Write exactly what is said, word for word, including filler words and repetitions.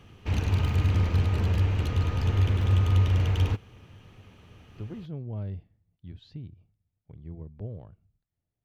The reason why you see when you were born